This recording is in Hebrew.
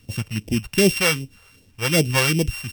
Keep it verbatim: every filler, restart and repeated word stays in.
לעשות מיקוד קשב, ואלה הדברים הבסיסיים